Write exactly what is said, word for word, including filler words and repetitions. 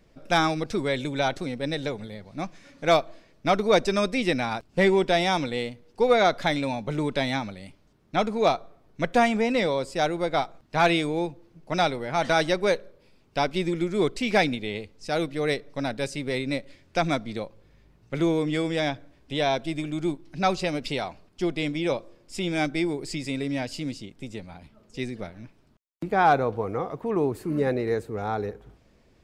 tao mà thu về lù là thu những bên này lâu mà lấy bọn nó rồi nó được qua cho nó tí chứ nào hay go tay mà lấy cố về khai luôn mà lù tay mà lấy nó được qua mà tay bên này ở xe rùa cái đá đi ô con nào luôn ha đá giặc quét đá chỉ từ lù lù thi khai này đấy xe rùa biểu đấy con nào đá xì về này tao mà bị đó mà lù nhiều nha thì à chỉ từ lù lù nấu xem mà phiền cho tiền bị đó xì mà bị vụ xì xì lấy nha xì mà xì tí chứ mà chế gì vậy cái đó bọn nó, aku lo sunya ni deh surah le.